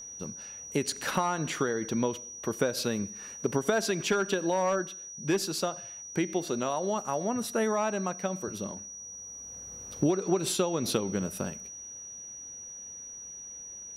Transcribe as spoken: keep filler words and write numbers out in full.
It's contrary to most professing, the professing church at large. This is some, people say, no, I want, I want to stay right in my comfort zone. What, what is so-and-so going to think?